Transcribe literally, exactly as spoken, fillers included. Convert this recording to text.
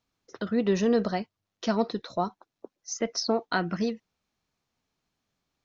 Rue de Genebret, quarante-trois, sept cents à Brive